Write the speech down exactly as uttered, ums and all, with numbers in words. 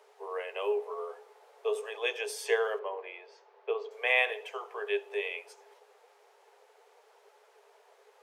and over, those religious ceremonies, those man-interpreted things.